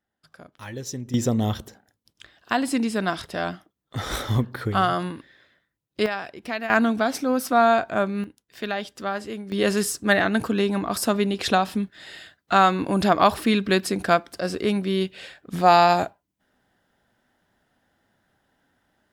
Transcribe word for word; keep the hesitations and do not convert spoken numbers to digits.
gehabt. Alles in dieser Nacht? Alles in dieser Nacht, ja. Okay. Ähm, ja, keine Ahnung, was los war. Ähm, vielleicht war es irgendwie, also es, meine anderen Kollegen haben auch so wenig geschlafen ähm, und haben auch viel Blödsinn gehabt. Also irgendwie war